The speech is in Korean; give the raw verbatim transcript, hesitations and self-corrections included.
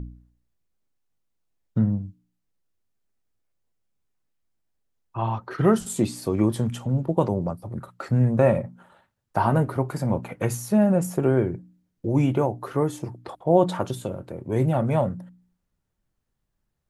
음. 아, 그럴 수 있어. 요즘 정보가 너무 많다 보니까. 근데 나는 그렇게 생각해. 에스엔에스를 오히려 그럴수록 더 자주 써야 돼. 왜냐하면